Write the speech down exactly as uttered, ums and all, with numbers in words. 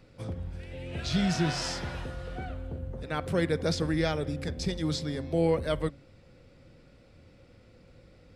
Jesus. And I pray that that's a reality continuously and more ever.